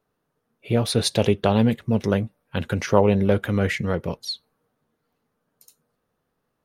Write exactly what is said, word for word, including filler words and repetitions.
He also studied dynamic modeling and control in locomotion robots.